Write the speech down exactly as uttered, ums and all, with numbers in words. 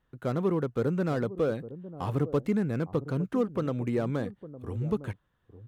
கணவரோட பிறந்த நாள் அப்ப அவர பத்தின நெனப்ப கண்ட்ரோல் பண்ண முடியாம ரொம்ப கஷ்டப்பட்டேன்.